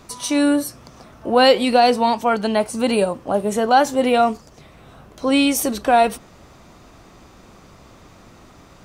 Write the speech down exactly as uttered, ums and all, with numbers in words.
choose what you guys want for the next video. Like I said last video, please subscribe.